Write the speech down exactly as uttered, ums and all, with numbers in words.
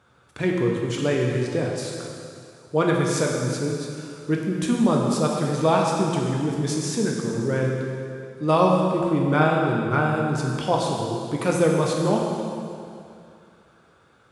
papers which lay in his desk. One of his sentences, written two months after his last interview with Missus Sinico, read, "Love between man and man is impossible because there must not